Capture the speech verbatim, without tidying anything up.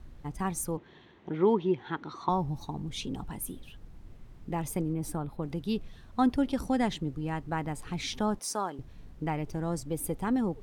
ترس و روحی حق خواه و خاموشی ناپذیر. در سنین سالخوردگی آنطور که خودش میگوید بعد از هشتاد سال در اعتراض به ستم